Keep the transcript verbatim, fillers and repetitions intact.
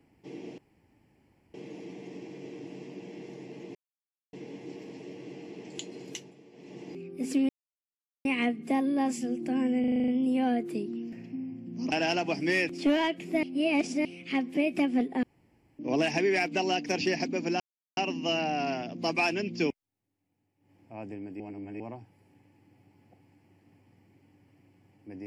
اسمي عبد الله سلطان النيوتي. هلا هلا ابو حميد. شو اكثر شيء حبيته في الارض؟ والله يا حبيبي عبد الله اكثر شيء احبه في الارض طبعا انتم. هذه المدينه مليورة مدينه